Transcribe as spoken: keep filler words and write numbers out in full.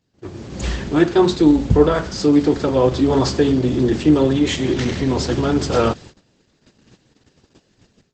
When it comes to products, so we talked about you want to stay in the in the female niche, in the female segment. Uh,